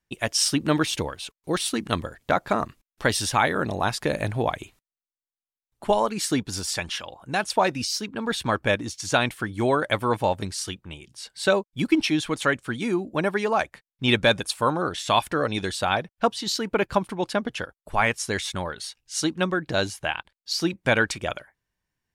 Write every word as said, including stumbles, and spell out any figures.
at Sleep Number stores or sleep number dot com. Prices higher in Alaska and Hawaii. Quality sleep is essential, and that's why the Sleep Number Smart Bed is designed for your ever-evolving sleep needs. So you can choose what's right for you whenever you like. Need a bed that's firmer or softer on either side? Helps you sleep at a comfortable temperature. Quiets their snores. Sleep Number does that. Sleep better together.